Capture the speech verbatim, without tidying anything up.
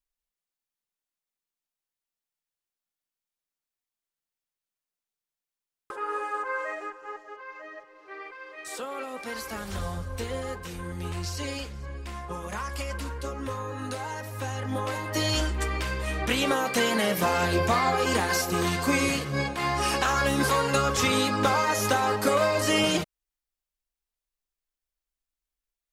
Solo per stanotte dimmi sì, ora che tutto il mondo è fermo in tilt. Prima te ne vai, poi resti qui, allo in fondo ci basta così.